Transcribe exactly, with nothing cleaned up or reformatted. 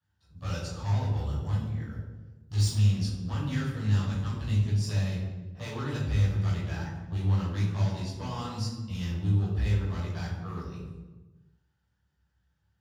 but it's callable in one year. This means one year from now, the company could say, hey, we're going to pay everybody back. We want to recall these bonds, and we will pay everybody back early.